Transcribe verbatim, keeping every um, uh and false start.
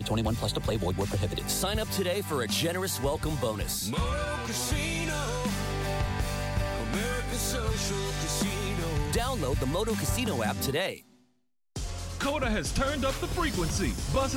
twenty-one plus to play. Void where prohibited. Sign up today for a generous welcome bonus. Moto Casino. American Social Casino. Download the Moto Casino app today. Coda has turned up the frequency. Buses